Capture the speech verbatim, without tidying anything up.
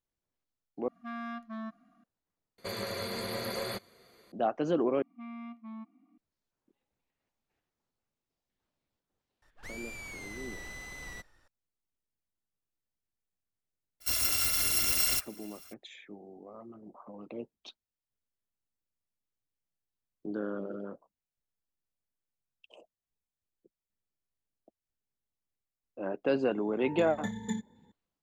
ده اعتزل قريب. منتخبه ما خدش وعمل محاولات. ده اعتزل ورجع